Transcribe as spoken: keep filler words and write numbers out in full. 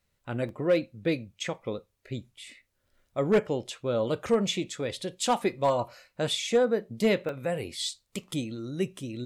and a great big chocolate peach, a ripple twirl, a crunchy twist, a toffee bar, a sherbet dip, a very sticky, licky